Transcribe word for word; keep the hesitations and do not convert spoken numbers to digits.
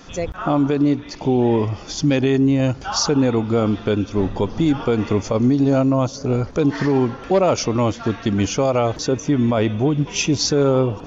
Am venit cu smerenie să ne rugăm pentru copii, pentru familia noastră, pentru orașul nostru Timișoara, să fim mai buni și să